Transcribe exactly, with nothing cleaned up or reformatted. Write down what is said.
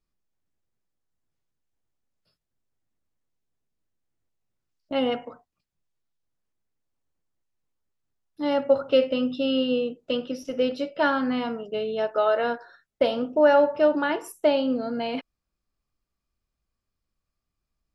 É, por- é porque tem que, tem que se dedicar, né, amiga? E agora, tempo é o que eu mais tenho, né?